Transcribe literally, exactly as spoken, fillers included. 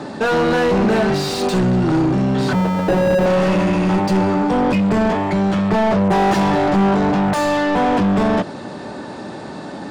Willingness to lose, they do.